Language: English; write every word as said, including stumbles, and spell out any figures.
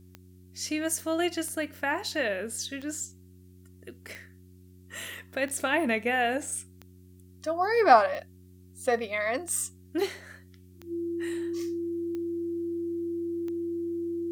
She was fully just like fascist. She just... But it's fine, I guess. Don't worry about it, said the Aarons.